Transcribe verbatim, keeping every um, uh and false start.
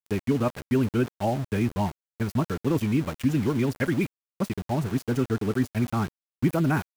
Stay fueled up and feeling good all day long. Get as much or as little as you need by choosing your meals every week. Plus, you can pause and reschedule your deliveries anytime. We've done the math.